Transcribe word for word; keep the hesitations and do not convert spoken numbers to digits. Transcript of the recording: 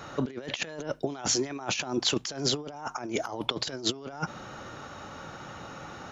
Dobrý večer, u nás nemá šancu cenzúra ani autocenzúra.